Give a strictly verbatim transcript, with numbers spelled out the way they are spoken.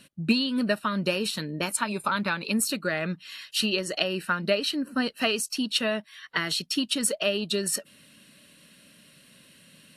being the foundation. That's how you find her on Instagram. She is a foundation phase teacher. Uh, she teaches ages